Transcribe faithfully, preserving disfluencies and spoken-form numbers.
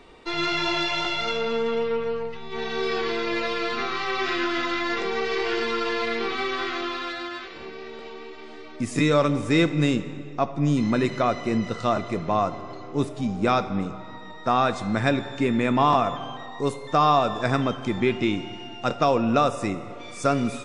इसे औरंगजेब ने अपनी मलिका के इंतकाल के बाद उसकी याद में ताजमहल के मेमार उस्ताद अहमद के बेटे अताउल्लाह से सन